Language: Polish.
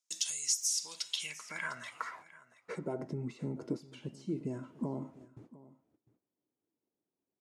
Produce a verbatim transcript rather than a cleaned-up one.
jest słodki jak baranek. Chyba gdy mu się kto sprzeciwia, o...